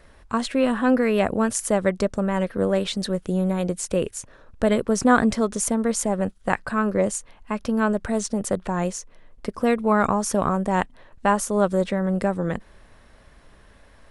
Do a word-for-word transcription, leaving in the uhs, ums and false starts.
Austria-Hungary at once severed diplomatic relations with the United States, but it was not until December seventh that Congress, acting on the President's advice, declared war also on that vassal of the German government.